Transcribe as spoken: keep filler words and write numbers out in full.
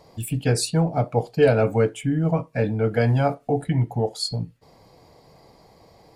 Avec les modifications apportées à la voiture, elle ne gagna aucune course.